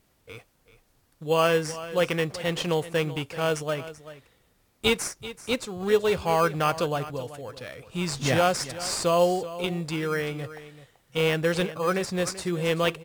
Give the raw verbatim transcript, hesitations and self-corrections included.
was like an intentional thing because like it's it's really hard not to like Will Forte. He's just yeah. so endearing, and there's an earnestness to him. Like